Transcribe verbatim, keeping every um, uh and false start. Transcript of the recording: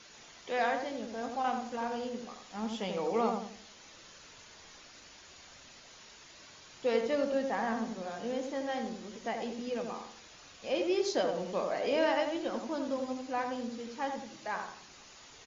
对，而且你可以换 plugin 嘛，然后省油了。对，这个对咱俩很重要，因为现在你不是在 A B 了吗？你 A B 省无所谓，因为 A B 省混动跟 plugin 其实差距不大。